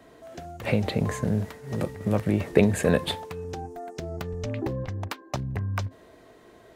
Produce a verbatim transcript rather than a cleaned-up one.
paintings and lo lovely things in it.